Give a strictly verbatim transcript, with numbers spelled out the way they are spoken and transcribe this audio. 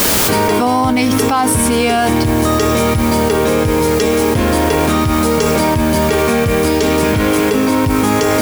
wo nichts passiert.